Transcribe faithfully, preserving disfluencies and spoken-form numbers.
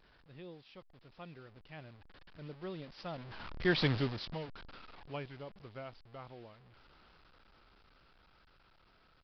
The hills shook with the thunder of the cannon, and the brilliant sun, piercing through the smoke, lighted up the vast battle line.